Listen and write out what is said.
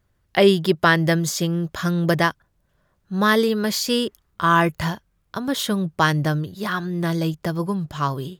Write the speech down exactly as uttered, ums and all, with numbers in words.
ꯑꯩꯒꯤ ꯄꯥꯟꯗꯝꯁꯤꯡ ꯐꯪꯕꯗ ꯃꯥꯂꯦꯝ ꯑꯁꯤ ꯑꯔꯊ ꯑꯃꯁꯨꯡ ꯄꯥꯟꯗꯝ ꯌꯥꯝꯅ ꯂꯩꯇꯕꯒꯨꯝ ꯐꯥꯎꯏ꯫